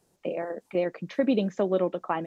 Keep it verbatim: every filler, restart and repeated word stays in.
they're they're contributing so little to climate